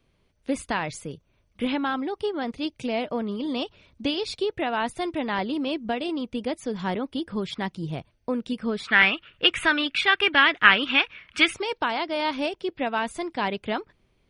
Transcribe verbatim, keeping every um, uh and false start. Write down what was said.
विस्तार से। गृह मामलों की मंत्री क्लेयर ओनील ने देश की प्रवासन प्रणाली में बड़े नीतिगत सुधारों की घोषणा की है। उनकी घोषणाएं एक समीक्षा के बाद आई हैं, जिसमें पाया गया है कि प्रवासन कार्यक्रम